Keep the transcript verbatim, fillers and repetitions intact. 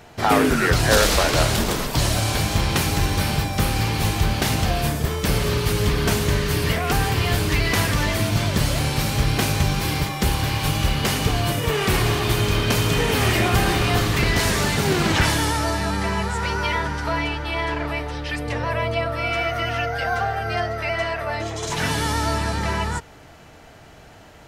Powers of the air terrified us.